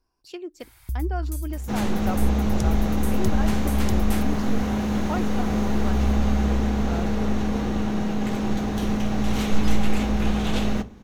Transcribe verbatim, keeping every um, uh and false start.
Учитель, они должны были сами заботиться о том, что им нравится учиться, спать спокойно,